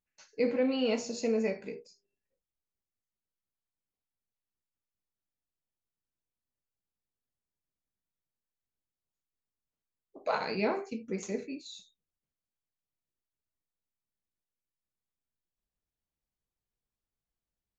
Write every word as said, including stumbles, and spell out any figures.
Eu, para mim, essas cenas é preto. Opa, yeah, tipo, isso é fixe.